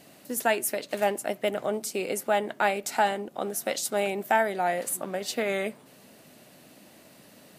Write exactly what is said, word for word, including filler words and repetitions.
The light switch events I've been onto is when I turn on the switch to my own fairy lights on my tree.